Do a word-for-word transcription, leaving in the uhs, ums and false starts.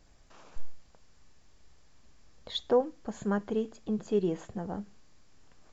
что посмотреть интересного